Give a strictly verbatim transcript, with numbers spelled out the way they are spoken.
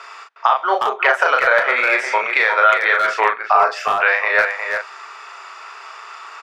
आप लोगों को कैसा लग रहा है ये सुन के, अगर आप ये एपिसोड आज सुन रहे हैं या